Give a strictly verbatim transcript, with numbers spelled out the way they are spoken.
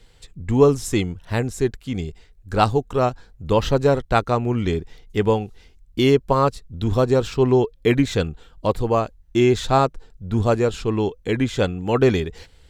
dual SIM handset কিনে গ্রাহকরা দশ হাজার টাকা মূল্যের এবং এ পাঁচ দুহাজার ষোল এডিশন অথবা এ সাত দুহাজার ষোল এডিশন মডেলের